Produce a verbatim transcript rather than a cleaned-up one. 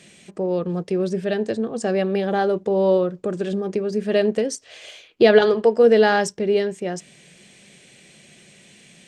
por motivos diferentes, ¿no? O sea, habían migrado por, por tres motivos diferentes y hablando un poco de la experiencia